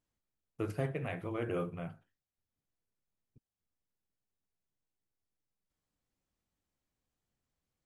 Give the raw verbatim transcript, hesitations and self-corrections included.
Tôi thấy cái này có vẻ được nè.